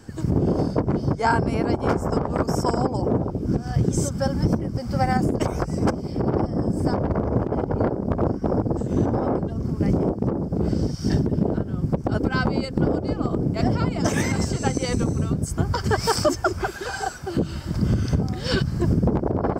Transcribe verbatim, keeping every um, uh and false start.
Já nejraději z toho budu solo. Je to velmi frekventovaná strana. Za velkou naději. Ano, ale právě jedno odjelo. Jaká je naše naděje do budoucna?